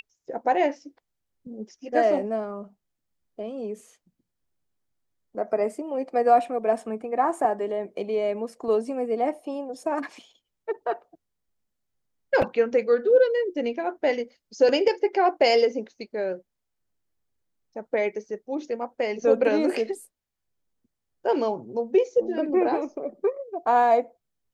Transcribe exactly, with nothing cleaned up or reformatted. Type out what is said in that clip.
Aparece. Muita explicação. É, não, tem isso. Não aparece muito, mas eu acho meu braço muito engraçado. Ele é, ele é musculosinho, mas ele é fino, sabe? Não, porque não tem gordura, né? Não tem nem aquela pele. O seu nem deve ter aquela pele assim que fica. Você aperta, você puxa, tem uma pele Meu sobrando. tríceps. Não, não, no bíceps, né, no braço. Ai,